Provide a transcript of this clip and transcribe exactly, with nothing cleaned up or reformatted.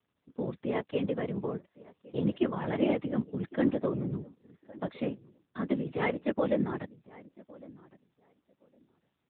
പൂർത്തിയാക്കേണ്ടി വരുമ്പോൾ എനിക്ക് വളരെയധികം ഉത്കണ്ഠ തോന്നുന്നു. പക്ഷേ അത് വിചാരിച്ച പോലെ നട